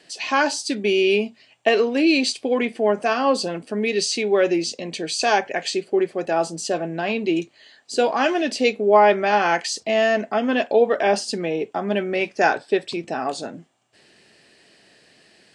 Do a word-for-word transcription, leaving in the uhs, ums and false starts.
It has to be at least forty-four thousand for me to see where these intersect, actually forty-four thousand seven hundred ninety. So I'm going to take Y max and I'm going to overestimate. I'm going to make that fifty thousand.